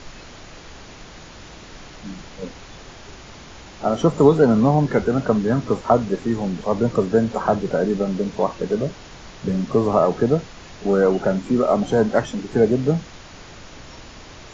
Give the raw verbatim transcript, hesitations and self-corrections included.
انا شفت جزء منهم كان كان بينقذ حد فيهم، مش عارف بينقذ بنت حد تقريبا، بنت واحده كده بينقذها او كده، وكان في بقى مشاهد اكشن كتيره جدا.